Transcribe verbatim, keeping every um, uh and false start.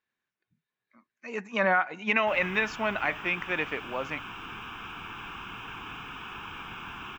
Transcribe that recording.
It, you know, you know, in this one, I think that if it wasn't